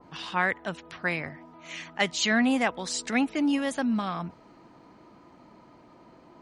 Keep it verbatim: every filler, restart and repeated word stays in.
a heart of prayer, a journey that will strengthen you as a mom